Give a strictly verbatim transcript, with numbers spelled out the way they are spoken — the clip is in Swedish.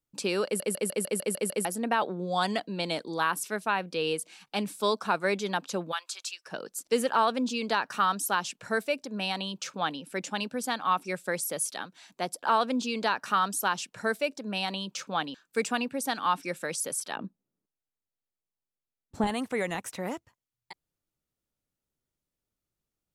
Two is is, is, is, is, is, is in about one minute, lasts for five days, and full coverage in up to one to two coats. Visit oliveandjune.com slash perfectmanny20 for twenty percent off your first system. That's oliveandjune.com slash perfectmanny20 for twenty percent off your first system. Planning for your next trip?